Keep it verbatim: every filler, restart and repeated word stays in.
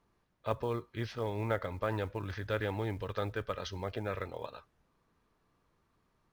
Apple hizo una campaña publicitaria muy importante para su máquina renovada.